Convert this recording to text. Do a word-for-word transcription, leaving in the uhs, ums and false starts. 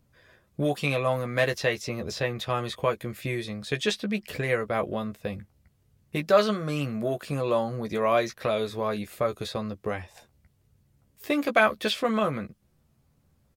walking along and meditating at the same time is quite confusing. So just to be clear about one thing, it doesn't mean walking along with your eyes closed while you focus on the breath. Think about, just for a moment,